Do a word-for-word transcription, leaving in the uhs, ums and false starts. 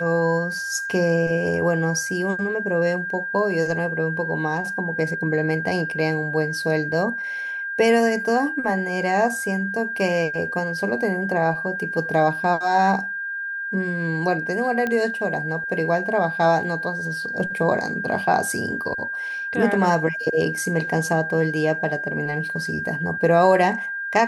que, bueno, si uno me provee un poco y otro me provee un poco más, como que se complementan y crean un buen sueldo. Pero de todas maneras, siento que cuando solo tenía un trabajo, tipo trabajaba, mm, bueno, tenía un horario de ocho horas, ¿no? Pero igual trabajaba, no todas esas ocho horas, no trabajaba cinco, y me tomaba Claro. breaks y me alcanzaba todo el día para terminar mis cositas, ¿no? Pero ahora, cada